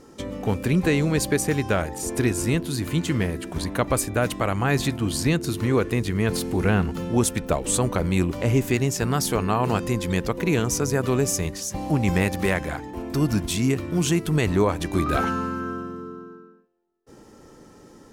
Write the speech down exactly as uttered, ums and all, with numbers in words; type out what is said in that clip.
Com trinta e uma especialidades, trezentos e vinte médicos e capacidade para mais de duzentos mil atendimentos por ano, o Hospital São Camilo é referência nacional no atendimento a crianças e adolescentes. Unimed B H. Todo dia, um jeito melhor de cuidar.